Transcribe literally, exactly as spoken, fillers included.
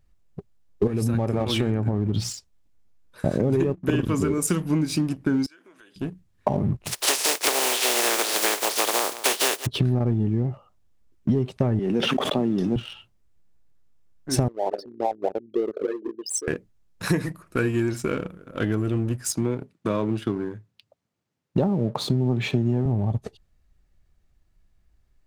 Öyle beş bir dakika o marilasyon geldi. yapabiliriz. Yani öyle yatırırız böyle. Beypazarı'na sırf bunun için gitmemiz yok mu peki? Abi, Kesinlikle bunun için gidebiliriz Beypazarı'na. Peki kimler geliyor? Yekta gelir, Kutay gelir. Sen varsın, ben varım. Dört ay gelirse. Kutay gelirse agaların bir kısmı dağılmış oluyor. Ya o kısmında da bir şey diyemem artık.